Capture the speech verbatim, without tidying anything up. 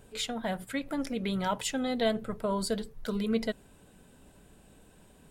have frequently been optioned and proposed to limited